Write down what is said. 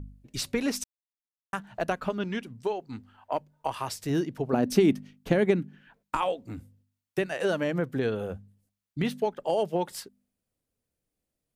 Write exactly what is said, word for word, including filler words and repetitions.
I spillestil er, at der er kommet nyt våben op og har steget i popularitet. Kerrigan Augen, den er eddermame blevet misbrugt, overbrugt.